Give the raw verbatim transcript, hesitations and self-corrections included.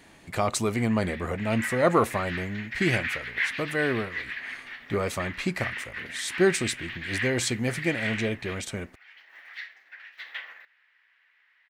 peacocks living in my neighborhood, and I'm forever finding peahen feathers, but very rarely do I find peacock feathers. Spiritually speaking, is there a significant energetic difference between a